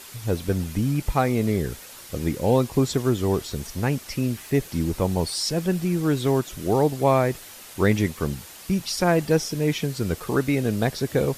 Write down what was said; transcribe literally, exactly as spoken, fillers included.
has been the pioneer of the all-inclusive resort since nineteen fifty, with almost seventy resorts worldwide, ranging from beachside destinations in the Caribbean and Mexico